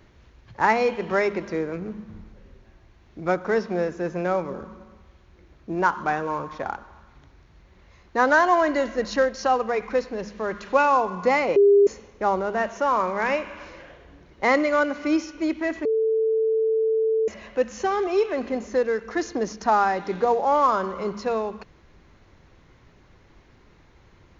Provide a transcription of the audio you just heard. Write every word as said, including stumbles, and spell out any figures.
I hate to break it to them, but Christmas isn't over. Not by a long shot. Now, not only does the church celebrate Christmas for twelve days, y'all know that song, right? Ending on the Feast of the Epiphany. But some even consider Christmastide to go on until